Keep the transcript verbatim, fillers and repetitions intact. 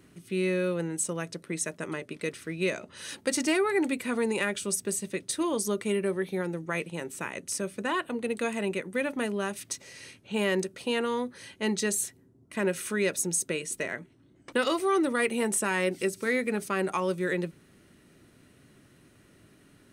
view and then select a preset that might be good for you. But today we're going to be covering the actual specific tools located over here on the right hand side. So for that, I'm going to go ahead and get rid of my left hand panel and just kind of free up some space there. Now over on the right hand side is where you're going to find all of your individual